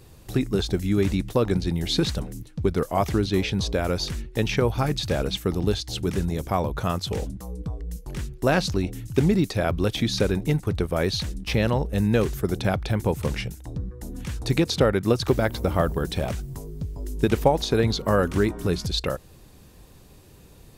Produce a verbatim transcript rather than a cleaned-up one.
complete list of U A D plugins in your system with their authorization status and show hide status for the lists within the Apollo console. Lastly, the MIDI tab lets you set an input device, channel, and note for the tap tempo function. To get started, let's go back to the Hardware tab. The default settings are a great place to start.